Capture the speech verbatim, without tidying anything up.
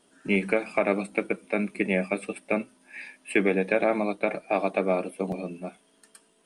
Ника хара бастакыттан киниэхэ сыстан, сүбэлэтэр-амалатар аҕата баара соҥуһунна